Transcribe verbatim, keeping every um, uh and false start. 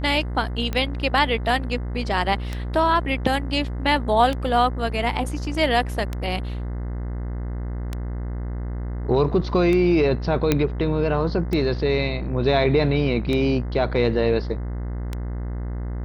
अपना एक इवेंट के बाद रिटर्न गिफ्ट भी जा रहा है, तो आप रिटर्न गिफ्ट में वॉल क्लॉक वगैरह ऐसी चीजें रख सकते हैं। और कुछ कोई अच्छा कोई गिफ्टिंग वगैरह हो सकती है? जैसे मुझे आइडिया नहीं है कि क्या किया जाए वैसे।